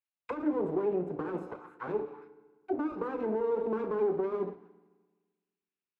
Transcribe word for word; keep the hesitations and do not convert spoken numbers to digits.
Everyone's waiting to buy stuff, right? I bought bag and rolls, might buy your bread.